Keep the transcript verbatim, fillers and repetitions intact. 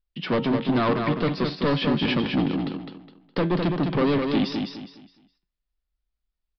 Idź ładunki na orbitę co sto osiemdziesiąt minut. Tego typu projekty istnieją.